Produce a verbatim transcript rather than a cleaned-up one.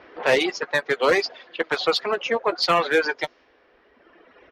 aí, setenta e dois, tinha pessoas que não tinham condição, às vezes, de ter